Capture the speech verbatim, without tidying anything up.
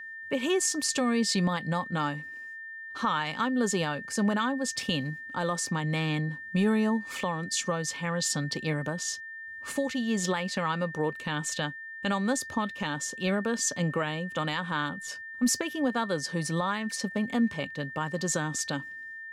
But here's some stories you might not know. Hi, I'm Lizzie Oakes, and when I was ten, I lost my nan, Muriel Florence Rose Harrison, to Erebus. Forty years later, I'm a broadcaster, and on this podcast, Erebus Engraved on Our Hearts, I'm speaking with others whose lives have been impacted by the disaster.